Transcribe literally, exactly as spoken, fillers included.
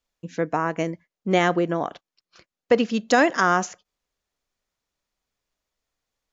for a bargain. Now we're not. But if you don't ask,